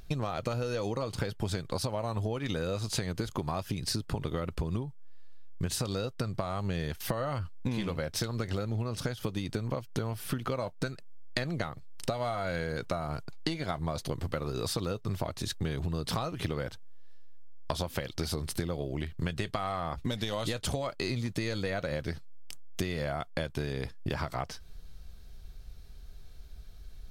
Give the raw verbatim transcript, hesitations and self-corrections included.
en var, der havde jeg otteoghalvtreds procent, og så var der en hurtig lader, og så tænkte jeg, det er sgu meget fint tidspunkt at gøre det på nu. Men så lavede den bare med fyrre mm. kilowatt, selvom den kan lade med et hundrede og halvtreds, fordi den var, den var fyldt godt op. Den anden gang, der var øh, der ikke ret meget strøm på batteriet, og så lavede den faktisk med et hundrede og tredive kilowatt. Og så faldt det sådan stille og roligt. Men det er bare... Men det er også... Jeg tror egentlig, det jeg lærte af det, det er, at øh, jeg har ret.